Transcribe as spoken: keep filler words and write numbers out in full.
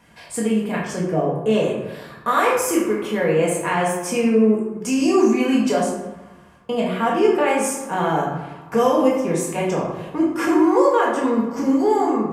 so that you can actually go in. I'm super curious as to, do you really just, and how do you guys uh, go with your schedule? 근무가 좀 궁금.